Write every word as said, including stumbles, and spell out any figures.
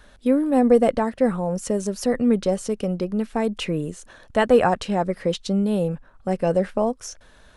You remember that Doctor Holmes says of certain majestic and dignified trees that they ought to have a Christian name, like other folks?